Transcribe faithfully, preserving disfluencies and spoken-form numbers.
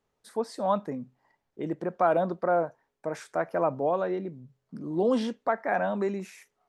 se fosse ontem, ele preparando para chutar aquela bola, e ele longe pra caramba, eles